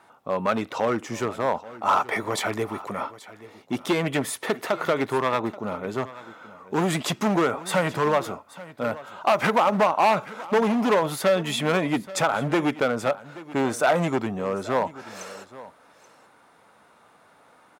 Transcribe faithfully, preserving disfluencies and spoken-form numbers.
어, 많이 덜 주셔서 아 배구가 잘 되고 있구나. 이 게임이 좀 스펙타클하게 돌아가고 있구나. 그래서 오늘 좀 기쁜 거예요. 사연이 돌아와서. 네. 아 배구 안 봐. 아 너무 힘들어. 그래서 사연 주시면 이게 잘 안 되고 있다는 사, 그 사인이거든요. 그래서